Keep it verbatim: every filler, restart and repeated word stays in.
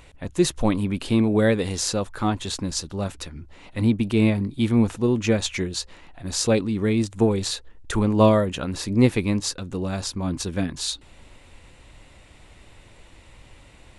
At this point, he became aware that his self-consciousness had left him, and he began, even with little gestures and a slightly raised voice, to enlarge on the significance of the last month's events.